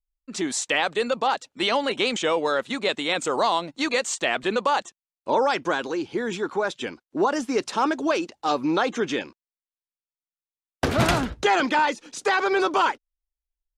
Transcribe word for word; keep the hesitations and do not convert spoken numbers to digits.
to Stabbed in the Butt, the only game show where if you get the answer wrong, you get stabbed in the butt. All right, Bradley, here's your question. What is the atomic weight of nitrogen? Get him, guys! Stab him in the butt!